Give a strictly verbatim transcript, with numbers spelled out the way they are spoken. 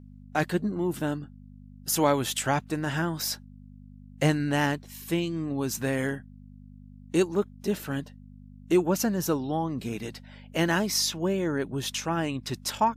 I couldn't move them, so I was trapped in the house. And that thing was there. It looked different. It wasn't as elongated, and I swear it was trying to talk